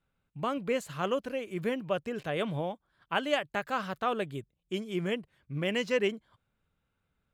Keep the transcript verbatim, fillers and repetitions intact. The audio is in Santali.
ᱵᱟᱝ ᱵᱮᱥ ᱦᱟᱞᱚᱛ ᱨᱮ ᱤᱵᱷᱮᱱᱴ ᱵᱟᱹᱛᱤᱞ ᱛᱟᱭᱚᱢ ᱦᱚᱸ ᱟᱞᱮᱭᱟᱜ ᱴᱟᱠᱟ ᱦᱟᱛᱟᱣ ᱞᱟᱹᱜᱤᱫ ᱤᱧ ᱤᱵᱷᱮᱱᱴ ᱢᱮᱹᱱᱮᱡᱟᱨᱤᱧ